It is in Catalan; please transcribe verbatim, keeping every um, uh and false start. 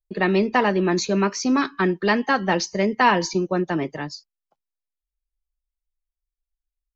incrementa la dimensió màxima en planta dels trenta als cinquanta metres.